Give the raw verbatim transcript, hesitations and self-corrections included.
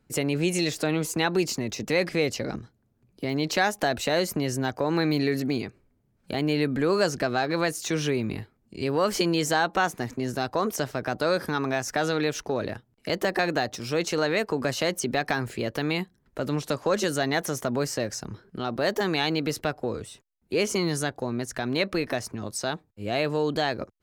Они видели что-нибудь необычное четверг вечером. Я не часто общаюсь с незнакомыми людьми. Я не люблю разговаривать с чужими. И вовсе не из-за опасных незнакомцев, о которых нам рассказывали в школе. Это когда чужой человек угощает тебя конфетами, потому что хочет заняться с тобой сексом. Но об этом я не беспокоюсь. Если незнакомец ко мне прикоснется, я его ударю.